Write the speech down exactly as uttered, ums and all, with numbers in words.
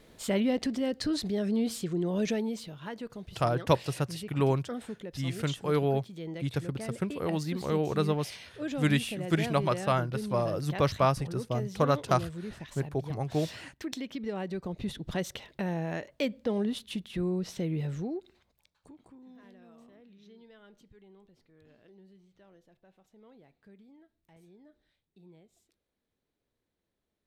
Salut à toutes et à tous, bienvenue si vous nous rejoignez sur Radio Campus. Total top, das hat sich gelohnt. Die fünf Euro, die ich dafür bezahle, fünf Euro, sieben Euro oder sowas, würde ich, würde ich nochmal zahlen. Das war super spaßig, das war ein toller Tag mit Pokémon Go. Toute l'équipe de Radio Campus, ou presque, euh, est dans le studio. Salut à vous. Coucou. Alors, j'énumère un petit peu les noms parce que nos auditeurs ne le savent pas forcément. Il y a Colline, Aline, Inès,